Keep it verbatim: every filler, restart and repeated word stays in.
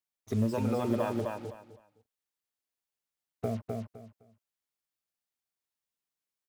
النظام اللي هو اللي بعده.